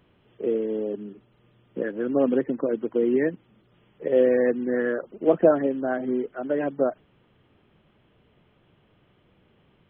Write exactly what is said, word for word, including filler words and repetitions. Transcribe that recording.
ciidamada maraykanku ay duqeeyeen warkaan haynaahi annaga hadda